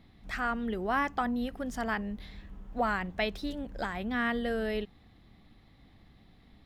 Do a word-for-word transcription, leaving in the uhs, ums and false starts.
ทำหรือว่าตอนนี้คุณสรัญหว่านไปที่หลายงานเลย